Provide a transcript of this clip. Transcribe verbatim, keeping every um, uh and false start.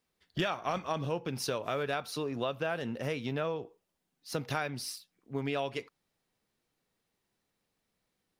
Yeah, I'm I'm hoping so. I would absolutely love that. And hey, you know, sometimes when we all get